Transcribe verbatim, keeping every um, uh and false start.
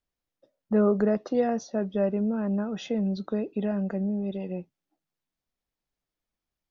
Deogratias Habyarimana ushinzwe irangamimerere